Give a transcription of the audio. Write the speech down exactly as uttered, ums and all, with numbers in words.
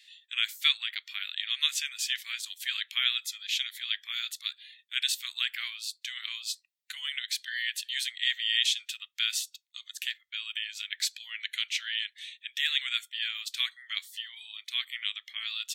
and I felt like a pilot. You know, I'm not saying that C F Is don't feel like pilots or they shouldn't feel like pilots, but I just felt like I was doing, I was going to experience and using aviation to the best of its capabilities and exploring the country and, and dealing with F B Os, talking about fuel and talking to other pilots